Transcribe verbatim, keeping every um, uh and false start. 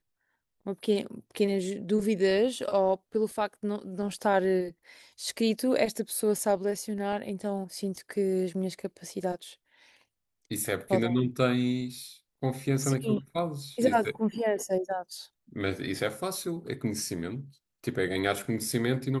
Com peque pequenas dúvidas ou pelo facto de não de não estar, eh, escrito, esta pessoa sabe lecionar, então sinto que as minhas capacidades Isso é porque ainda podem não tens confiança naquilo sim, que fazes. Isso exato, é confiança, exato. mas isso é fácil, é conhecimento. Tipo, é ganhares conhecimento e não